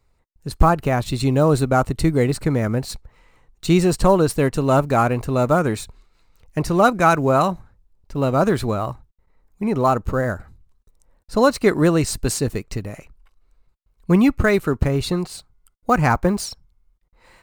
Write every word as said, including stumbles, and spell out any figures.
This podcast, as you know, is about the two greatest commandments. Jesus told us they're to love God and to love others. And to love God well, to love others well, we need a lot of prayer. So let's get really specific today. When you pray for patience, what happens?